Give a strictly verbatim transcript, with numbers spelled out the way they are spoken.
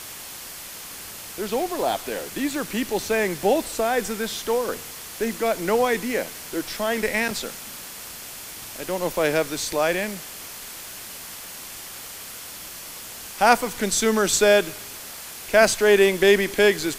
There's overlap there. These are people saying both sides of this story. They've got no idea. They're trying to answer. I don't know if I have this slide in. Half of consumers said castrating baby pigs is